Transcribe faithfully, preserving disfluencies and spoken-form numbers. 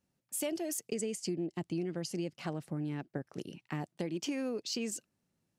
Santos is a student at the University of California, Berkeley. At thirty-two, she's